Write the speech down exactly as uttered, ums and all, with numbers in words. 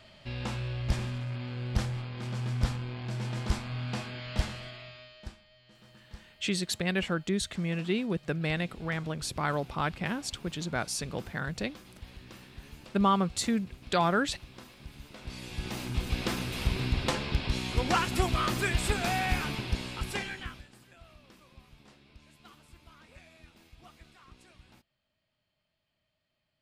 She's expanded her Deuce community with the Manic Rambling Spiral podcast, which is about single parenting. The mom of two daughters.